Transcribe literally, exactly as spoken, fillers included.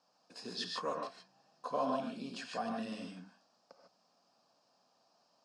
with his crook, calling each by name.